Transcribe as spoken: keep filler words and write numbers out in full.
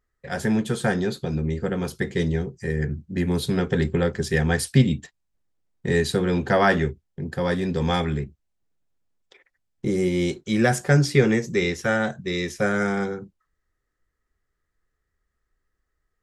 Hace muchos años, cuando mi hijo era más pequeño, eh, vimos una película que se llama Spirit, eh, sobre un caballo, un caballo indomable. Y, y las canciones de esa, de esa